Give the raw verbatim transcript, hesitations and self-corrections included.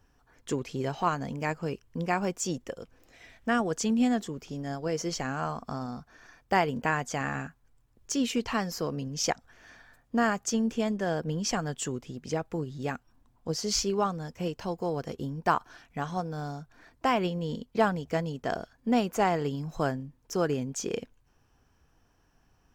主题的话呢，应该会应该会记得。那我今天的主题呢，我也是想要呃带领大家继续探索冥想。那今天的冥想的主题比较不一样，我是希望呢可以透过我的引导，然后呢带领你，让你跟你的内在灵魂做连结。